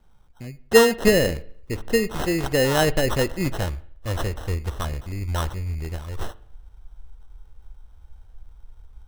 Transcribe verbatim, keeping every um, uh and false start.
I don't care. The truth is the life I shall eat them, I said defiantly, nodding in his eyes.